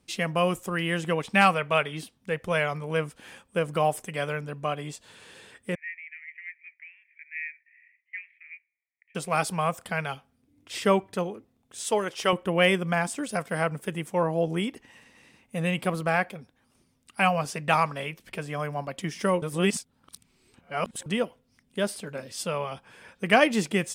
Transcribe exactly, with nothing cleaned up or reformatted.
DeChambeau three years ago, which now they're buddies. They play on the Live Live Golf together, and they're buddies. And then, you know, he joins Live Golf, and then he also, just last month, kind of choked, sort of choked away the Masters after having a fifty-four hole lead. And then he comes back, and I don't want to say dominates because he only won by two strokes. At least, well, it's a deal yesterday. So uh, the guy just gets